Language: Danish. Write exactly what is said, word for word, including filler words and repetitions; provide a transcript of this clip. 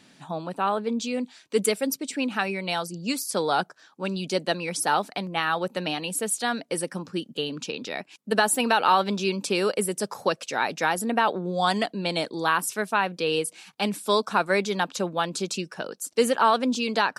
home with Olive and June, the difference between how your nails used to look when you did them yourself and now with the Mani system is a complete game changer. The best thing about Olive and June too is it's a quick dry. Dries in about one minute, lasts for five days, and full coverage in up to one to two coats. Visit olive and june dot